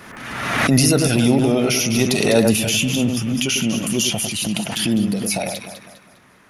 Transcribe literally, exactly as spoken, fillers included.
In dieser Periode studierte er die verschiedenen politischen und wirtschaftlichen Doktrinen der Zeit.